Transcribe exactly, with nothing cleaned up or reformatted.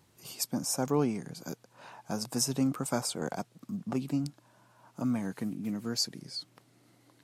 He spent several years as visiting professor at leading American universities.